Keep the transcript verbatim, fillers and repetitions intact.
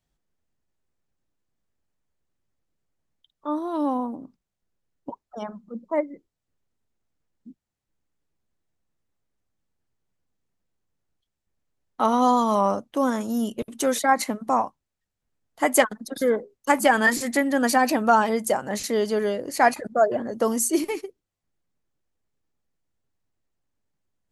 哦，也不太是哦，段誉就是沙尘暴，他讲的就是他讲的是真正的沙尘暴，还是讲的是就是沙尘暴一样的东西？